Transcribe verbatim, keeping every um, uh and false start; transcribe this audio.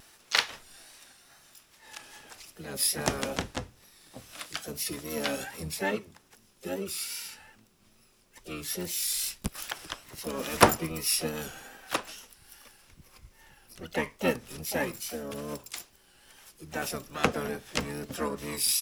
Let's, uh, you can see the uh, inside, guys, cases, so everything is uh, protected inside, so it doesn't matter if you throw this